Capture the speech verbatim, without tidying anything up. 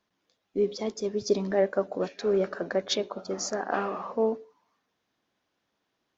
Ibi byagiye bigira ingaruka ku batuye aka gace kugeza aho